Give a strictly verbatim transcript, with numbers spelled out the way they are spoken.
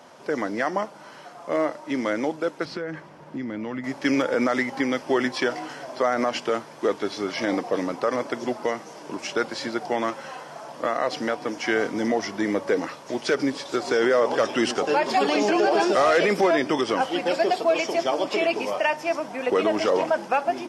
Тема няма. А, има едно ДПС, има едно легитимна, една легитимна коалиция. Това е нашата, която е с решение на парламентарната група. Прочетете си закона. А, аз мятам, че не може да има тема. Отцепниците се явяват както искат. А, един по един, тук съм. Ако и другата коалиция получи регистрация в бюлетината, ще има два пъти